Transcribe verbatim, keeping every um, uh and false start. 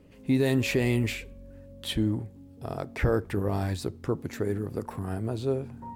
He then changed to uh, characterize the perpetrator of the crime as a